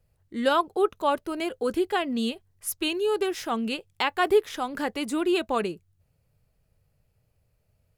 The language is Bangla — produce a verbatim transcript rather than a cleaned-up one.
লগউড কর্তনের অধিকার নিয়ে স্পেনীয়দের সঙ্গে একাধিক সংঘাতে জড়িয়ে পড়ে।